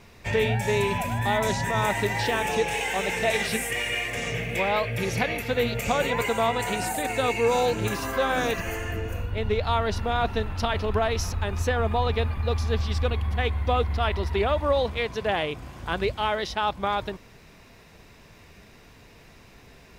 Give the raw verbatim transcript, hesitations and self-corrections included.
Being the Irish Marathon champion on occasion. Well, he's heading for the podium at the moment. He's fifth overall. He's third in the Irish Marathon title race, and Sarah Mulligan looks as if she's going to take both titles, the overall here today and the Irish half marathon.